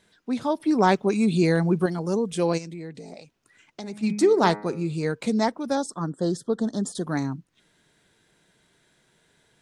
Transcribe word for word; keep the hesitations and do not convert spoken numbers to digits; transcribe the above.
We hope you like what you hear and we bring a little joy into your day. And if you do like what you hear, connect with us on Facebook and Instagram.